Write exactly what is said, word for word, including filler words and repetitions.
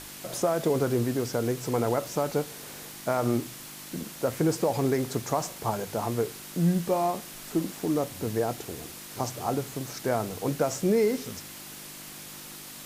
Webseite. Unter dem Video ist ja ein Link zu meiner Webseite. Ähm, da findest du auch einen Link zu Trustpilot. Da haben wir über fünfhundert Bewertungen. Fast alle fünf Sterne. Und das nicht,